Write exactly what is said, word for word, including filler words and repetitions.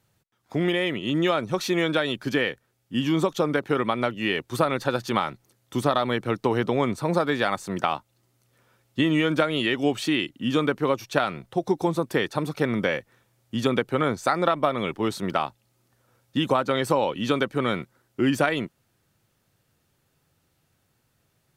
국민의힘 인유한 혁신위원장이 그제 이준석 전 대표를 만나기 위해 부산을 찾았지만 두 사람의 별도 회동은 성사되지 않았습니다. 인 위원장이 예고 없이 이 전 대표가 주최한 토크 콘서트에 참석했는데 이 전 대표는 싸늘한 반응을 보였습니다. 이 과정에서 이 전 대표는 의사인